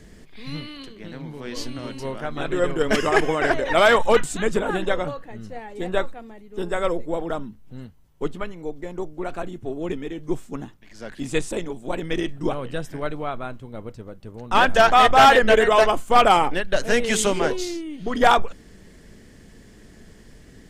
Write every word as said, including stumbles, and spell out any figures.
tugende mu voice note kamadi wemdo mwe twana mukomale labayo odds nekira kyenjaga kyenjaga kyenjagala okuwabulamu okimanyi ng'ogenda okugula kalipo obolemereddwa ofuna is a sign of walemereddwa no just waliwo abantu nga bo tebonda anta babalemereddwa abafala thank you so much buli